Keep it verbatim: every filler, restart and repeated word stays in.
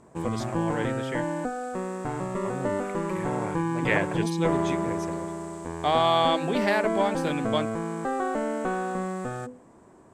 for the snow already this year. Oh my god! Like, yeah, how just snow did you guys have? Um, we had a bunch, then a bunch.